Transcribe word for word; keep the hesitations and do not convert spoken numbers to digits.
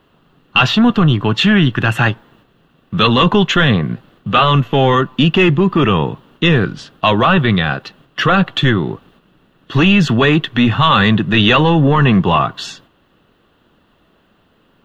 足元にご注意ください。The local train bound for Ikebukuro is arriving at track two. Please wait behind the yellow warning blocks.